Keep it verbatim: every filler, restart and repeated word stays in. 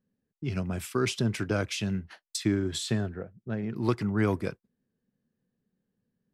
you know, my first introduction to Sandra, like, looking real good.